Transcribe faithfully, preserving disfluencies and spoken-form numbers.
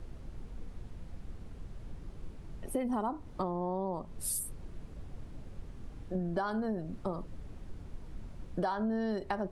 센 사람? 어, 나는, 어, 나는 약간